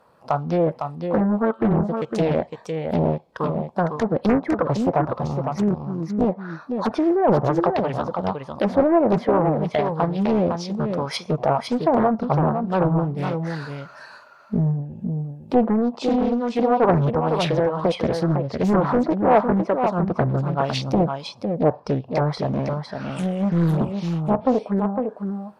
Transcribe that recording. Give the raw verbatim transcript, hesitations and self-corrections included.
たんで、たんで、この保育園に向けて、えーっと、多分延長とかしてたとかしてたんですね。で、はちじぐらいまで預かってくれたのかな。で、それまでが勝負みたいな感じで仕事をしてた。してたらなんとかなるもんで、うん、で、土日の昼間とかにもたまに取材が入ったりするんですけど、その時は富坂さんとかにお願いしてやっていってましたね。やっぱりこの、